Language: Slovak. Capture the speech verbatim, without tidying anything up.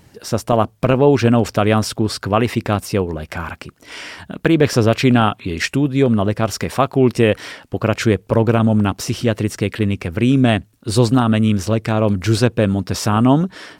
sa stala prvou ženou v Taliansku s kvalifikáciou lekárky. Príbeh sa začína jej štúdiom na lekárskej fakulte, pokračuje programom na psychiatrickej klinike v Ríme, zoznámením s lekárom Giuseppe Montesanom,